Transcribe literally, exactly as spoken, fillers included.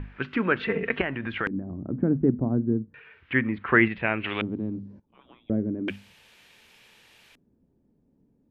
There's too much hate. I can't do this right now. I'm trying to stay positive during these crazy times we're living in. I'm drag on image.